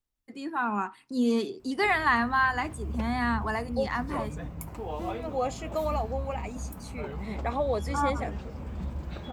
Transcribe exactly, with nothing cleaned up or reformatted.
地方了。你一个人来吗？来几天呀？我来给你安排一下。嗯，我是跟我老公，我俩一起去。然后我最先想